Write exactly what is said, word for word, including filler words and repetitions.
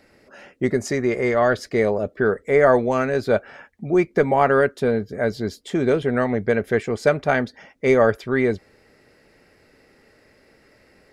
You can see the A R scale up here. A R one is a weak to moderate, uh, as is two. Those are normally beneficial. Sometimes A R three is